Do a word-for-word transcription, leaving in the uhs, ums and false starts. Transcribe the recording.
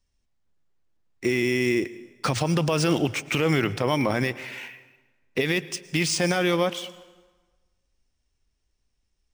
Ee, Kafamda bazen oturtturamıyorum, tamam mı? Hani evet, bir senaryo var.